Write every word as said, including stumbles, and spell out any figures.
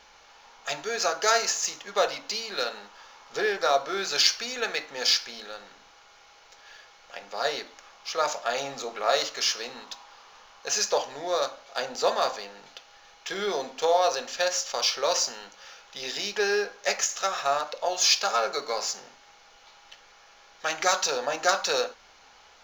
Ein böser Geist zieht über die Dielen, will gar böse Spiele mit mir spielen. Mein Weib, schlaf ein sogleich geschwind, es ist doch nur ein Sommerwind. Tür und Tor sind fest verschlossen, die Riegel extra hart aus Stahl gegossen. Mein Gatte, mein Gatte,